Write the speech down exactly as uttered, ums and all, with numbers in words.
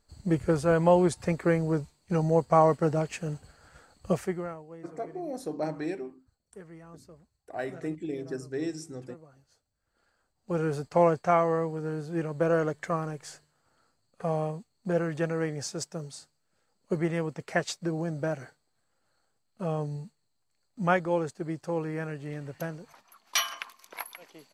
because I'm always tinkering with, you know, more power production, of figuring out ways of Tá bom, getting eu sou barbeiro, every ounce of aí that I tem can get cliente out às of those vezes, não tem. turbines. Whether it's a taller tower, whether it's, you know, better electronics, uh, better generating systems, or being able to catch the wind better. Um, my goal is to be totally energy independent.